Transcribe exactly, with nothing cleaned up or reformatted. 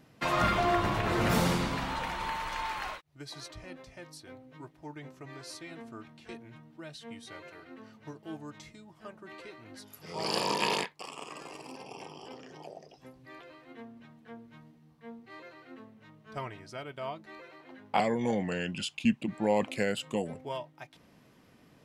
This is Ted Tedson reporting from the Sanford Kitten Rescue Center, where over two hundred kittens are... Tony, is that a dog? I don't know, man. Just keep the broadcast going. Well, I can't...